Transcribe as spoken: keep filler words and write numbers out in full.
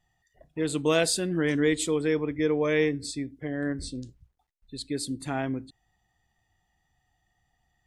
It was a blessing. Ray and Rachel was able to get away and see the parents and just get some time with